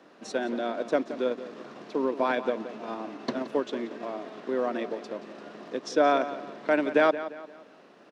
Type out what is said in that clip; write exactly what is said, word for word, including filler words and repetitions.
and uh, attempted to, to revive them. Um, and unfortunately, uh, we were unable to. It's uh, kind of a doubt.